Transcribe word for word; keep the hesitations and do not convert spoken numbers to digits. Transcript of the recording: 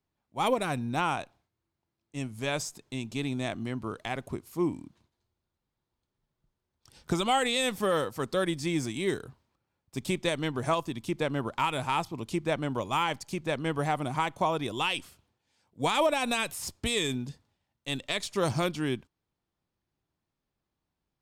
Why would I not invest in getting that member adequate food? Because I'm already in for, for thirty G's a year to keep that member healthy, to keep that member out of the hospital, to keep that member alive, to keep that member having a high quality of life. Why would I not spend an extra hundred